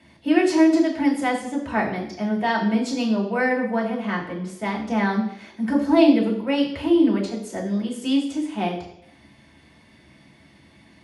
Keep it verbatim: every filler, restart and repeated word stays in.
He returned to the princess's apartment, and without mentioning a word of what had happened, sat down and complained of a great pain which had suddenly seized his head.